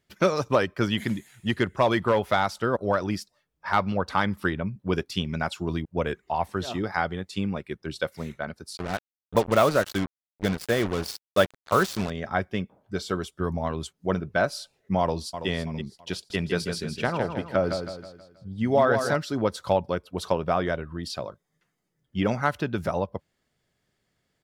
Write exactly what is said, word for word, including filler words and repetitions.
like, because you can you could probably grow faster, or at least have more time freedom with a team, and that's really what it offers yeah. you, having a team. Like, it, there's definitely benefits to that. But what I was actually going to say was, like, personally, I think the service bureau model is one of the best models, models in models, just in business, business in general, general because, because you are, you are essentially what's called like what's called a value-added reseller. You don't have to develop a